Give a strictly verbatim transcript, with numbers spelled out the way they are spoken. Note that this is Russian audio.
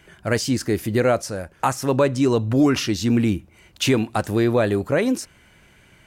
Российская Федерация освободила больше земли, чем отвоевали украинцы,